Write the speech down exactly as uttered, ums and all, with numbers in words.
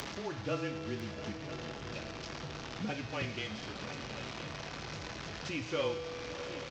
four doesn't really do that. Imagine playing games for fun. See, so